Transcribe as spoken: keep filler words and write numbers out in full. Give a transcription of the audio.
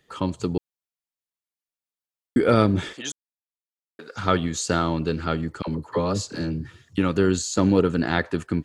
comfortable. Um, just how you sound and how you come across, and you know, there's somewhat of an active component